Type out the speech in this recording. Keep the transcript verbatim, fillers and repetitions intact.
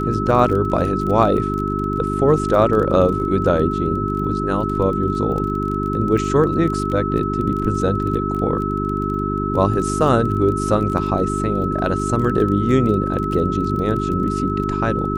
his daughter by his wife. The fourth daughter of Udaijin was now twelve years old, and was shortly expected to be presented at court, while his son, who had sung the high sand at a summer day reunion at Genji's mansion, received a title.